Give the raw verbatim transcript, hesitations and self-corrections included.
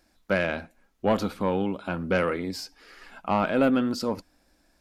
bear, waterfowl, and berries are elements of